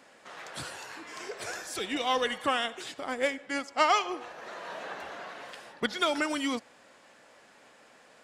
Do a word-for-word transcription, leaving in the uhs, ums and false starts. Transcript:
So you already crying, I hate this house. But you know, man, when you was